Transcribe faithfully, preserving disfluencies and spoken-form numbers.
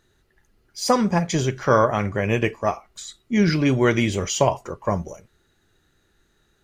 Some patches occur on granitic rocks, usually where these are soft or crumbling.